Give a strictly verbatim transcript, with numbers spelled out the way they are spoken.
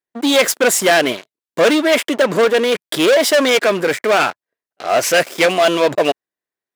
दि express याने परिवेष्टितभोजने केशमेकं दृष्ट्वा असह्यम् अन्वभवम्।